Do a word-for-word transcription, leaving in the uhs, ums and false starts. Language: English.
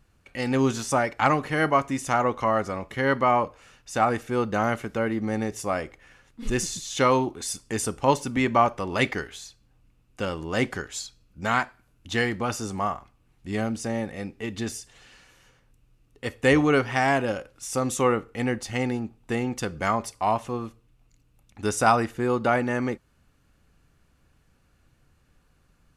And it was just like, I don't care about these title cards. I don't care about Sally Field dying for thirty minutes. Like, this show is supposed to be about the Lakers. The Lakers. Not Jerry Buss's mom. You know what I'm saying? And it just... If they would have had a some sort of entertaining thing to bounce off of the Sally Field dynamic,